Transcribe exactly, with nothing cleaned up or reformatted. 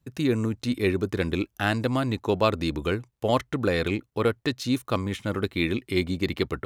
ആയിരത്തി എണ്ണൂറ്റി എഴുപത്തിരണ്ടിൽ ആൻഡമാൻ നിക്കോബാർ ദ്വീപുകൾ പോർട്ട് ബ്ലെയറിൽ ഒരൊറ്റ ചീഫ് കമ്മീഷണറുടെ കീഴിൽ ഏകീകരിക്കപ്പെട്ടു.